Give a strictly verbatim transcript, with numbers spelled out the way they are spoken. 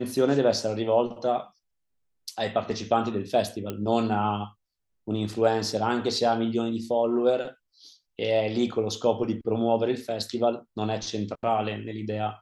l'attenzione deve essere rivolta ai partecipanti del festival, non a un influencer, anche se ha milioni di follower e è lì con lo scopo di promuovere il festival, non è centrale nell'idea